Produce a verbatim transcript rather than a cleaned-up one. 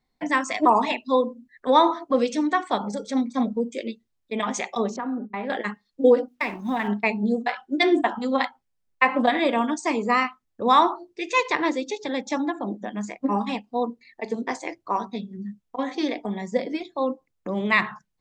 Làm sao sẽ bó hẹp hơn, đúng không? Bởi vì trong tác phẩm, ví dụ trong trong một câu chuyện đi, thì nó sẽ ở trong một cái, gọi là, bối cảnh, hoàn cảnh như vậy, nhân vật như vậy, và cái vấn đề đó nó xảy ra, đúng không? Thế chắc chắn là gì? Chắc chắn là trong tác phẩm nghệ thuật nó sẽ bó hẹp hơn và chúng ta sẽ có thể có khi lại còn là dễ viết hơn, đúng không nào?